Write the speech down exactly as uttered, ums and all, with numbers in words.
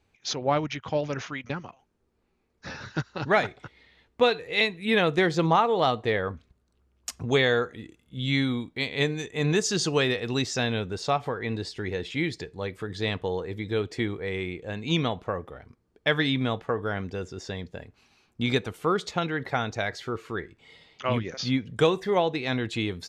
So why would you call it a free demo? Right. But, and you know, there's a model out there where you, and, and this is the way that at least I know the software industry has used it. Like, for example, if you go to a an email program, every email program does the same thing. You get the first hundred contacts for free. Oh, you, yes. You go through all the energy of